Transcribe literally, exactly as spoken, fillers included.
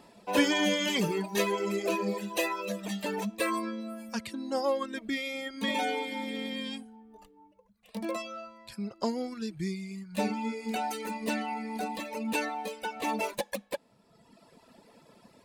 Be me. I can only be me. Can only be me.